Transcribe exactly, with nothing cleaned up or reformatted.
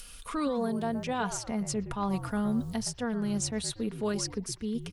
Cruel and unjust, answered Polychrome, as sternly as her sweet voice could speak.